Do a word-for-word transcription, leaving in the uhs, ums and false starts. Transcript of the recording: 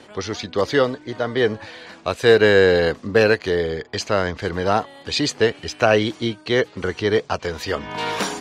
pues su situación y también hacer eh, ver que esta enfermedad existe, está ahí y que requiere atención.